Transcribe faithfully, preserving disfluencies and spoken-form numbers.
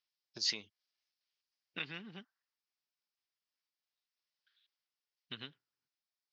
Sí. Ujú, ujú. Ujú.